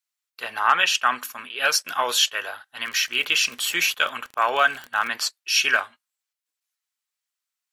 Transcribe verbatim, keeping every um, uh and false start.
Der Name stammt vom ersten Aussteller, einem schwedischen Züchter und Bauern namens Schiller.